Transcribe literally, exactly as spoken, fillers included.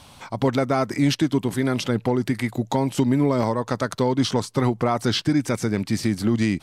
A podľa dát Inštitútu finančnej politiky ku koncu minulého roka takto odišlo z trhu práce štyridsaťsedem tisíc ľudí.